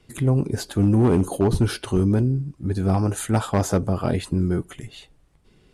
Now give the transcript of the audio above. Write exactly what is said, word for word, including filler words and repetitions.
Die Entwicklung ist wohl nur in großen Strömen mit warmen Flachwasserbereichen möglich.